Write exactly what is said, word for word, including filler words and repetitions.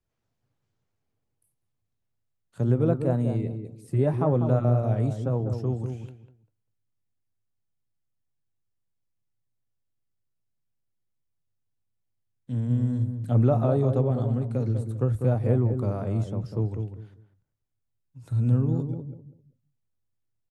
خلي بالك يعني سياحة ولا عيشة وشغل. امم أم لا، ايوه طبعا امريكا الاستقرار فيها حلو كعيشة وشغل. هنروح.